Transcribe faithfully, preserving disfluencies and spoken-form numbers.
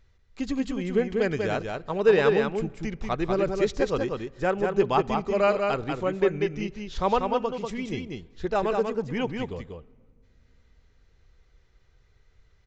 কিছু কিছু event manager আমাদের এমন চুক্তির ফাঁদে ফেলার চেষ্টা করে যার মধ্যে বাতিল করার আর রিফান্ডের নীতি সামান্য বা কিছুই নেই, সেটা আমার কাছে খুব বিরক্তিকর।